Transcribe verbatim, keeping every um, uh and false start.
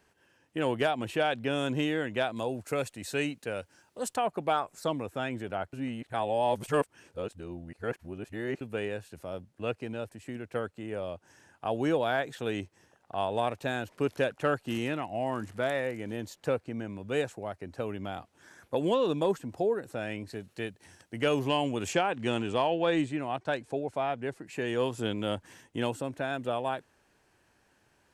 You know, we got my shotgun here and got my old trusty seat. Uh, let's talk about some of the things that I see. How officer us do we with a series of vest. If I'm lucky enough to shoot a turkey, uh, I will actually uh, a lot of times put that turkey in an orange bag and then tuck him in my vest where I can tote him out. But one of the most important things that, that, that goes along with a shotgun is always, you know, I take four or five different shells, and, uh, you know, sometimes I like